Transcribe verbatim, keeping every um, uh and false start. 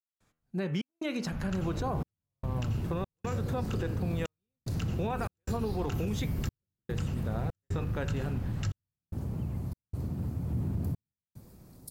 네, 미국 얘기 잠깐 해보죠. 어, 도널드 트럼프 대통령이 공화당 대선 후보로 공식 됐습니다. 대선까지 한